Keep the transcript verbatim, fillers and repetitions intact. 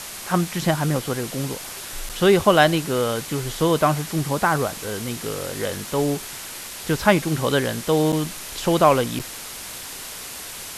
他们之前还没有做这个工作，所以后来那个就是所有当时众筹大软的那个人都，就参与众筹的人都收到了一